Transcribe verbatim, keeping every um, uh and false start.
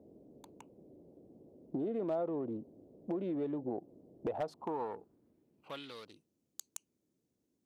Nyiri marori ɓuri welugo be hasko follore.